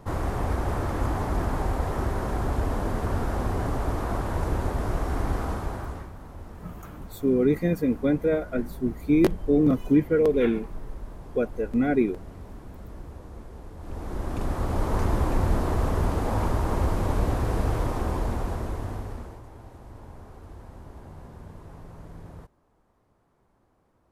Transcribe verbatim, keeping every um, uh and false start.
Su origen se encuentra al surgir un acuífero del Cuaternario.